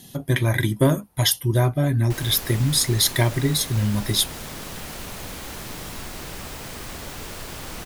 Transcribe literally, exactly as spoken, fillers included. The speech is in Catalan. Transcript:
Per la riba pasturava en altres temps les cabres en el mateix punt.